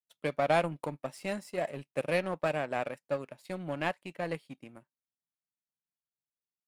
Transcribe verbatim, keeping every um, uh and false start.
prepararon con paciencia el terreno para la restauración monárquica legítima.